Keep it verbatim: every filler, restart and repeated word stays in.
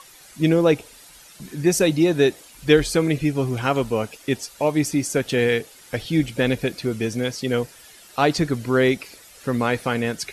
You know, like this idea that there's so many people who have a book, it's obviously such a, a huge benefit to a business. You know, I took a break from my finance